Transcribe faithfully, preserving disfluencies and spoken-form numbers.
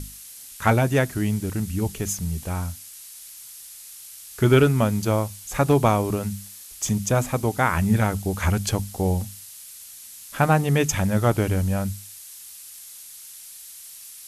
갈라디아 교인들을 미혹했습니다. 그들은 먼저 사도 바울은 진짜 사도가 아니라고 가르쳤고 하나님의 자녀가 되려면